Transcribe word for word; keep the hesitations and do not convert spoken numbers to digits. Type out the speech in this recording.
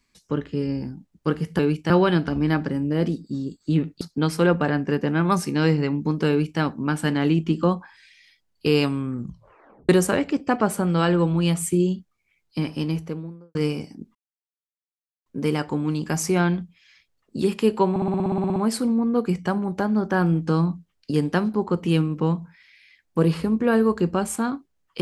porque, porque está, está bueno también aprender y, y- y no solo para entretenernos, sino desde un punto de vista más analítico. Em, pero ¿sabés que está pasando algo muy así en, en este mundo de, de la comunicación? Y es que como es un mundo que está mutando tanto y en tan poco tiempo, por ejemplo, algo que pasa